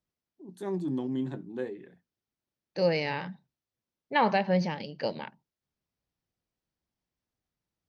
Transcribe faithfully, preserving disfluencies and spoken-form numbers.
这样子农民很累耶。对呀、那我再分享一个嘛，